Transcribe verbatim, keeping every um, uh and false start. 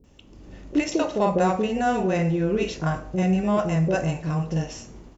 Please look for Belvina when you reach Animal and Bird Encounters.